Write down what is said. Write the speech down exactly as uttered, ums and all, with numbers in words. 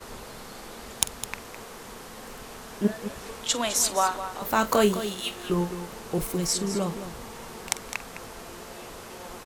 Cuençois ofako yiyip lo ofue sulo.